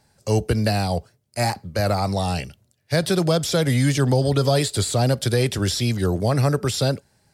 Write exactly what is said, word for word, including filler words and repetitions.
Open now at BetOnline. Head to the website or use your mobile device to sign up today to receive your one hundred percent